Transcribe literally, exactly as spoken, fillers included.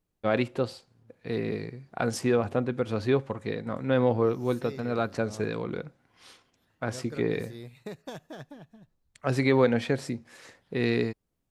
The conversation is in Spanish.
Evaristos eh, han sido bastante persuasivos porque no, no hemos vuel- vuelto a tener Sí, la chance de no, volver. yo Así creo que que, sí. así que bueno, Jersey.